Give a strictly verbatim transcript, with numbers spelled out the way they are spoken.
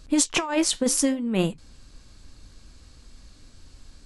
His choice was soon made.